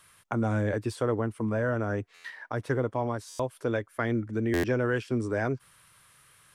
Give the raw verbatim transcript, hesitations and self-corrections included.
And I, I just sort of went from there, and I, I took it upon myself to like find the new generations then.